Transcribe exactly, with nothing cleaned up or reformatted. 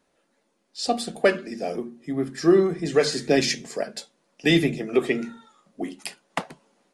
Subsequently, though, he withdrew his resignation threat, leaving him looking weak.